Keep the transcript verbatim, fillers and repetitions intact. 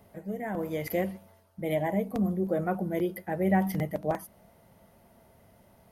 Jarduera hauei esker, bere garaiko munduko emakumerik aberatsenetakoa zen.